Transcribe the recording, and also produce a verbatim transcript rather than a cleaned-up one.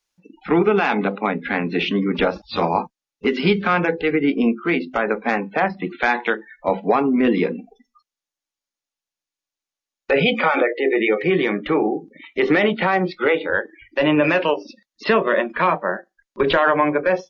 Through the lambda point transition you just saw, its heat conductivity increased by the fantastic factor of one million. The heat conductivity of helium two is many times greater than in the metals silver and copper, which are among the best